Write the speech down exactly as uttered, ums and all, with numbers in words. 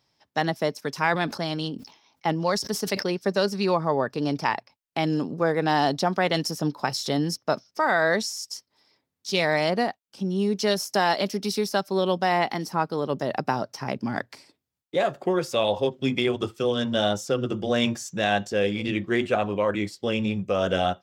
benefits, retirement planning, and more specifically for those of you who are working in tech. And we're going to jump right into some questions. But first, Jared, can you just uh, introduce yourself a little bit and talk a little bit about Tidemark? Yeah, of course. I'll hopefully be able to fill in uh, some of the blanks that uh, you did a great job of already explaining. But uh,